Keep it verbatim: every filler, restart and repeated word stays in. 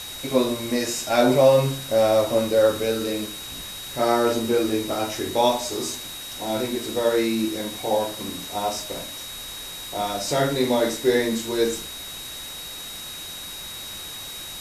people miss out on uh, when they're building cars and building battery boxes. I think it's a very important aspect. Uh, certainly my experience with